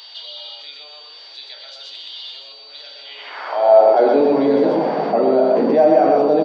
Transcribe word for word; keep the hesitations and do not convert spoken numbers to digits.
আয়োজন কৰি আছে আৰু এতিয়া আমি আনুষ্ঠানিক